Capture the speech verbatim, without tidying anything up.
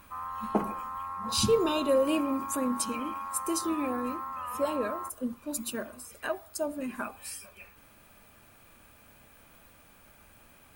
She made a living printing stationery, flyers and posters out of her house.